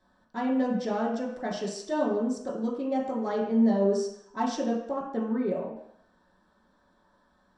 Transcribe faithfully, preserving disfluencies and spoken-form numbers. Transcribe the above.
I am no judge of precious stones, but looking at the light in those, I should have thought them real.